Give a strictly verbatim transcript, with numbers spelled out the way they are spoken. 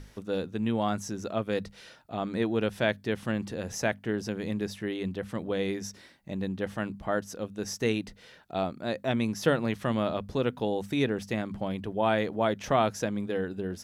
the, the nuances of it. Um, it would affect different uh, sectors of industry in different ways and in different parts of the state. Um, I, I mean, certainly from a, a political theater standpoint, why why trucks? I mean, there there's